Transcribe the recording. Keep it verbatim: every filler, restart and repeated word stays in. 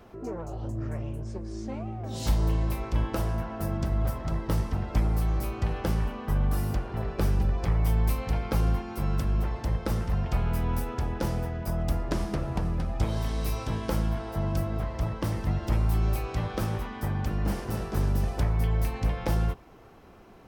We're all grains of sand.